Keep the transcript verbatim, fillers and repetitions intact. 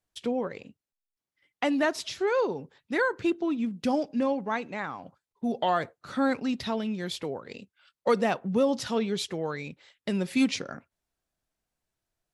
story. And that's true. There are people you don't know right now who are currently telling your story or that will tell your story in the future.